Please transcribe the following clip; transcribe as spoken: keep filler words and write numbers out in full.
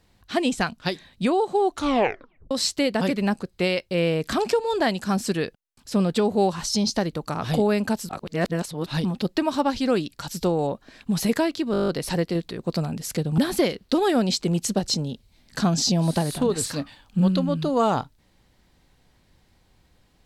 ハニーさん、はい、養蜂家としてだけでなくて、はい、えー、環境問題に関するその情報を発信したりとか、はい、講演活動をやらそう、はい、もうとっても幅広い活動をもう世界規模でされているということなんですけども、なぜどのようにしてミツバチに関心を持たれたんですか？そうですね、もともとは